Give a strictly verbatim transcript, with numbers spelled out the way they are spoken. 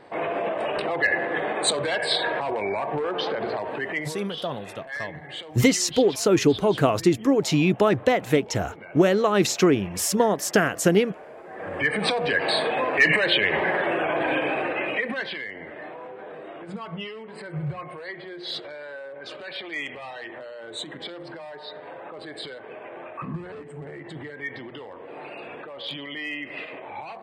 Okay, so that's how a lot works. That is how clicking works. see mcdonalds dot com. This Sports Social podcast is brought to you by BetVictor, where live streams, smart stats and... Imp- Different subjects. Impressioning. Impressioning. It's not new. This has been done for ages, uh, especially by uh, Secret Service guys, because it's a great way to get into a door. Because you leave hot